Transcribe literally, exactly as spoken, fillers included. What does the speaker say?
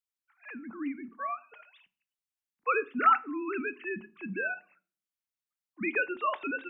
and the grieving process. But it's not limited to death, because it's also necessary